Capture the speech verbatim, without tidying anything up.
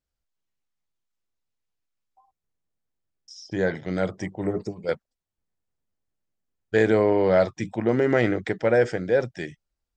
Sí, algún artículo de tu hogar. Pero artículo me imagino que para defenderte.